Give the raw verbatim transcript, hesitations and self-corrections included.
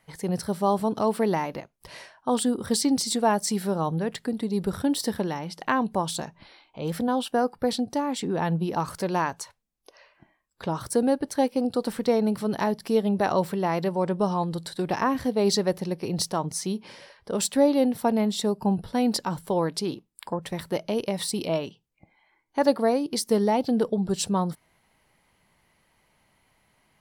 recht in het geval van overlijden. Als uw gezinssituatie verandert, kunt u die begunstigdenlijst aanpassen, evenals welk percentage u aan wie achterlaat. Klachten met betrekking tot de verdeling van uitkering bij overlijden worden behandeld door de aangewezen wettelijke instantie, de Australian Financial Complaints Authority, kortweg de A F C A. Heather Gray is de leidende ombudsman.